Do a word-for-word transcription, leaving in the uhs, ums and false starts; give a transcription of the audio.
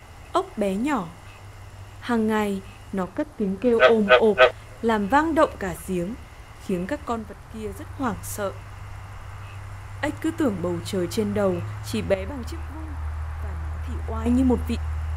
Ốc bé nhỏ. Hàng ngày nó cất tiếng kêu ồm ồm, làm vang động cả giếng, khiến các con vật kia rất hoảng sợ. Ếch cứ tưởng bầu trời trên đầu chỉ bé bằng chiếc vung, và nó thì oai như một vị